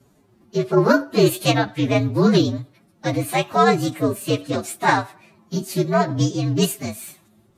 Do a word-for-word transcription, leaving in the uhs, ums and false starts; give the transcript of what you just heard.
If a workplace cannot prevent bullying or the psychological safety of staff, it should not be in business.